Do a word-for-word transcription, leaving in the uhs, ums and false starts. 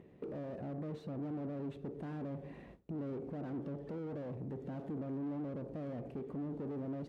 Eh, adesso abbiamo da rispettare le quarantotto ore dettate dall'Unione Europea, che comunque devono essere